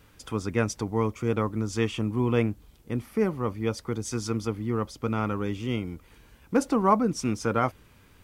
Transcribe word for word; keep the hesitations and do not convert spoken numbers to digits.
It was against the World Trade Organization ruling in favor of U S criticisms of Europe's banana regime. Mister Robinson said after